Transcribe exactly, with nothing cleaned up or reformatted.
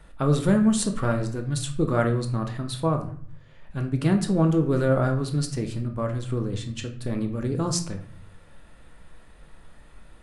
I was very much surprised that Mister Bugatti was not Ham's father, and began to wonder whether I was mistaken about his relationship to anybody else there.